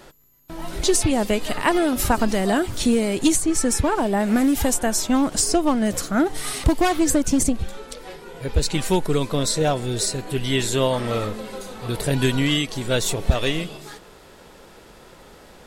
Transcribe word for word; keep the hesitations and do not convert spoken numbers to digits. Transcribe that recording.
Je suis avec Alain Fardella qui est ici ce soir à la manifestation Sauvons le train. Pourquoi vous êtes ici? Parce qu'il faut que l'on conserve cette liaison de train de nuit qui va sur Paris.